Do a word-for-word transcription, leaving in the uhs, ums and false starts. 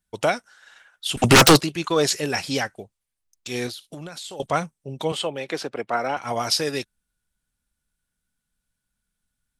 Bogotá, su plato típico es el ajiaco, que es una sopa, un consomé que se prepara a base de